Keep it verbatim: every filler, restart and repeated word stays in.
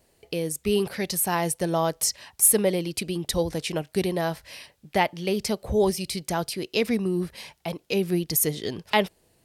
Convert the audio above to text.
is being criticized a lot, similarly to being told that you're not good enough, that later cause you to doubt your every move and every decision. And